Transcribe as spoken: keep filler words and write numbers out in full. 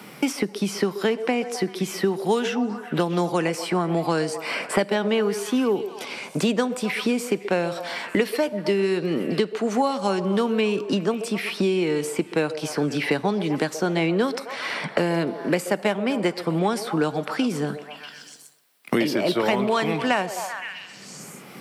ce qui se répète, ce qui se rejoue dans nos relations amoureuses. Ça permet aussi au, d'identifier ses peurs. Le fait de, de pouvoir nommer, identifier ces peurs qui sont différentes d'une personne à une autre, euh, ben ça permet d'être moins sous leur emprise. Oui, elles, elles prennent moins de place.